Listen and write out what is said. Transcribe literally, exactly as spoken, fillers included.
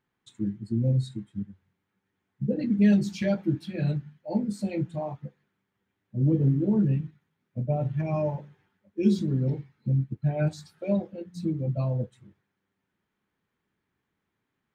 Street as a minister to them. Then he begins chapter ten on the same topic with a warning about how Israel in the past fell into idolatry.